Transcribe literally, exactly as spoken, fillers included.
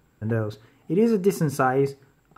than those. It is a decent size.